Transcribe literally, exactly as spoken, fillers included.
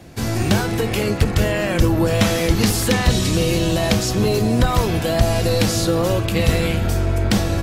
Nothing can compare to where you sent me. Lets me know that it's okay.